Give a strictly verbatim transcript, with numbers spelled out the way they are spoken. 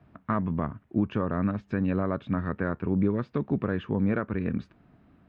Abba. Учора на сцені лялачного театру у Білостоку пройшло мероприємство.